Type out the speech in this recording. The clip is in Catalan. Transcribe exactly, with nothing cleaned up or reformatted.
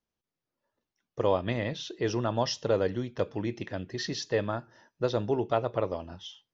Però a més és una mostra de lluita política antisistema desenvolupada per dones.